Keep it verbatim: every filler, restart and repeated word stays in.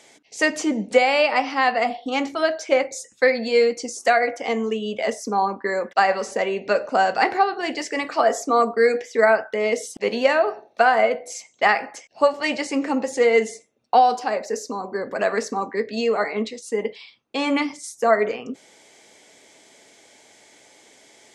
So today I have a handful of tips for you to start and lead a small group Bible study book club. I'm probably just going to call it small group throughout this video, but that hopefully just encompasses all types of small group, whatever small group you are interested in starting.